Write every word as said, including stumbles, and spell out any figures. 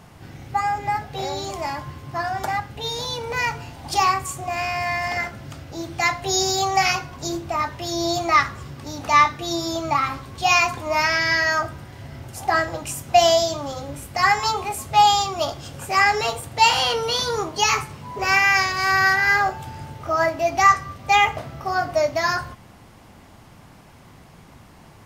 Found a peanut, found a peanut just now. Eat a peanut, eat a peanut, eat a peanut just now. Stomach's paining, stomach is paining, stomach's paining just now. Call the doctor, call the doctor.